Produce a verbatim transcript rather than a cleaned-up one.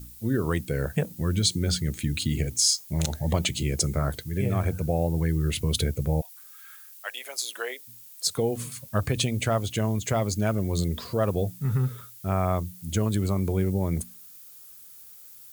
we were right there. Yep. We're just missing a few key hits. Well, a bunch of key hits, in fact. We did yeah. not hit the ball the way we were supposed to hit the ball. Our defense was great. Scove, our pitching, Travis Jones, Travis Nevin was incredible. Mm-hmm. Uh, Jonesy was unbelievable, and